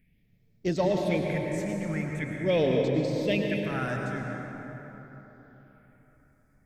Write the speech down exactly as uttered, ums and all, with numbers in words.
is also continuing to grow, to be sanctified, to